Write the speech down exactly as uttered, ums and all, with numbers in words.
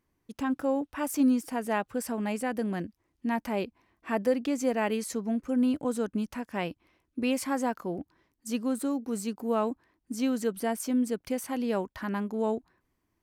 बिथांखौ फासिनि साजा फोसावनाय जादोंमोन, नाथाय हादोर गेजेरारि सुबुंफोरनि अजदनि थाखाय बे साजाखौ जिगुजौ गुजिगुआव जिउ जोबजासिम जोबथेसालियाव थानांगौआव